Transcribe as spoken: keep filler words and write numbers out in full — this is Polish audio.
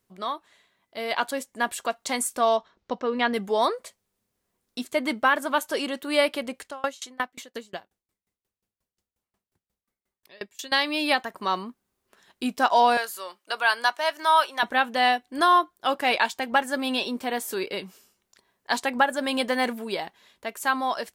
no, a to jest na przykład często popełniany błąd i wtedy bardzo was to irytuje, kiedy ktoś napisze to źle. Przynajmniej ja tak mam. I to, o Jezu, dobra, na pewno i naprawdę, no, okej, okay, aż tak bardzo mnie nie interesuje, aż tak bardzo mnie nie denerwuje. Tak samo w